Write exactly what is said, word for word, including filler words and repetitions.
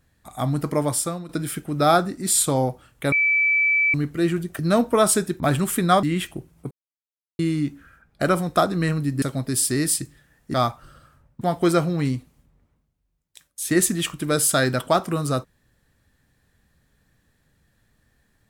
há muita provação, muita dificuldade e só. Quero me prejudicar. Não por ser tipo, mas no final do disco, e era vontade mesmo de Deus que acontecesse. E, ah, uma coisa ruim. Se esse disco tivesse saído há quatro anos atrás,